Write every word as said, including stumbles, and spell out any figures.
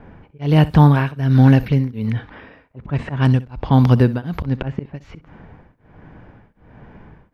et aller attendre ardemment la pleine lune. Elle préféra ne pas prendre de bain pour ne pas s'effacer.